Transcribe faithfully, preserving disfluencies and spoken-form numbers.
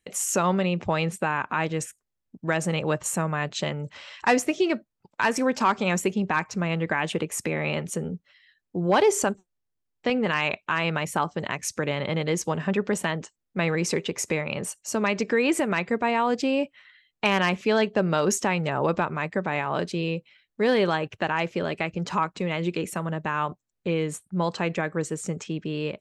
it's so many points that I just resonate with so much. And I was thinking of, as you were talking, I was thinking back to my undergraduate experience and what is something that I, I am myself an expert in, and it is one hundred percent my research experience. So my degree is in microbiology, and I feel like the most I know about microbiology, really like that I feel like I can talk to and educate someone about, is multi-drug resistant T B